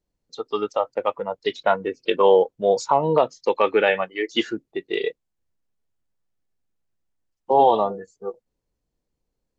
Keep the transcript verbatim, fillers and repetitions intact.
ちょっとずつ暖かくなってきたんですけど、もうさんがつとかぐらいまで雪降ってて、そうなんですよ。